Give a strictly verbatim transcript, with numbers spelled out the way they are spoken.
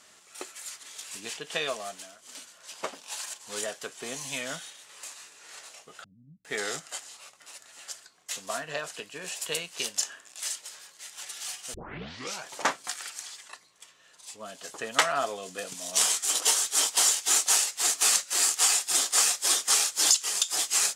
You get the tail on there. We got the fin here. We're up here. We might have to just take and right. We want to thin her out a little bit more.